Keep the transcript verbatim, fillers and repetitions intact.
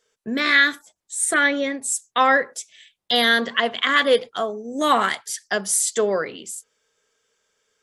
math, science, art, and I've added a lot of stories.